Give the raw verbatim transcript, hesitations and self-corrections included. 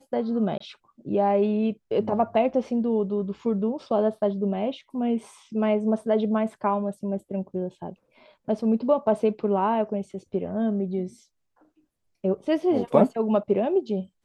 Cidade do México. E aí eu tava perto assim do, do, do furdunço lá da Cidade do México, mas, mas uma cidade mais calma, assim, mais tranquila, sabe? Mas foi muito bom, eu passei por lá, eu conheci as pirâmides. Eu... Você, você já Opa! conheceu alguma pirâmide?